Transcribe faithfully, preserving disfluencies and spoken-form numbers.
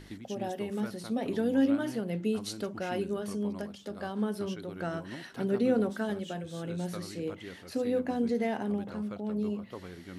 来られますし、まあ、いろいろありますよね。ビーチとか、イグアスの滝とか、アマゾンとか、あのリオのカーニバルもありますし、そういう感じであの観光に